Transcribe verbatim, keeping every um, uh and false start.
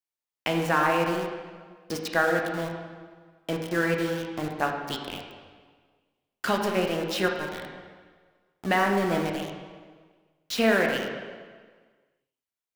anxiety, discouragement, impurity, and self-seeking. Cultivating cheerfulness, magnanimity, charity,